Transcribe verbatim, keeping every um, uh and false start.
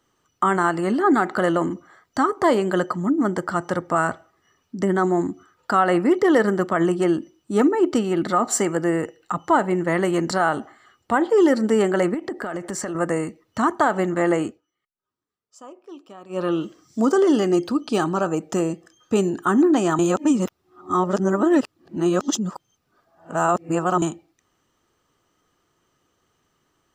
ஆனால் எல்லா நாட்களிலும் தாத்தா எங்களுக்கு முன் வந்து காத்திருப்பார். தினமும் காலை வீட்டிலிருந்து பள்ளியில் எம்ஐடியில் டிராப் செய்வது அப்பாவின் வேலை என்றால், பள்ளியிலிருந்து எங்களை வீட்டுக்கு அழைத்து செல்வது தாத்தாவின் வேலை. சைக்கிள் கேரியரில் முதலில் என்னை தூக்கி அமர வைத்து பின் அண்ணனை அமைய